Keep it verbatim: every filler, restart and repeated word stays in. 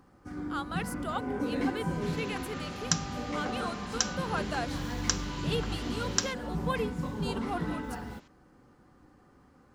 আমার স্টক এভাবে ধসে গেছে দেখে আমি অত্যন্ত হতাশ। এই বিনিয়োগটার উপরই নির্ভর করছে।